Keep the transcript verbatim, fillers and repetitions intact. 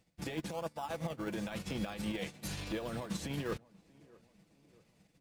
Daytona five hundred in nineteen ninety-eight. Dale Earnhardt Senior